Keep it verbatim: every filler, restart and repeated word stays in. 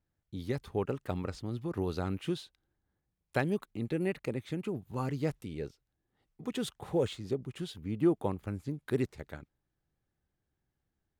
یتھ ہوٹل کمرس منٛز بہٕ روزان چھس تمیُک انٹرنیٹ کنیکشن چھ واریاہ تیز۔ بہٕ چھس خوش ز بہٕ چھس ویڈیو کانفرنسنگ کٔرتھ ہیکان۔